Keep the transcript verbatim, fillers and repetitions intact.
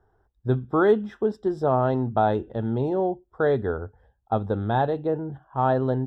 The bridge was designed by Emil Praeger of the Madigan Highland